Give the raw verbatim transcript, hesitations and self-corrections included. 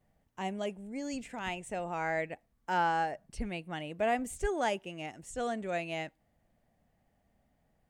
I'm like really trying so hard uh, to make money, but I'm still liking it. I'm still enjoying it.